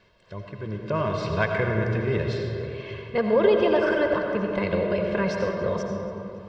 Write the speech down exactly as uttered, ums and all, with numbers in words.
Dankie Benita, is lekker om te wees. Nou môre het julle 'n groot aktiwiteit daar by Vrystaat Nasionale